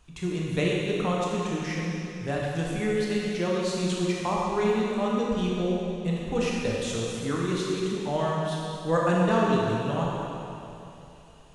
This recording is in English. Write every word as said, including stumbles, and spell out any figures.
to invade the Constitution that the fears and jealousies which operated on the people and pushed them so furiously to arms were undoubtedly not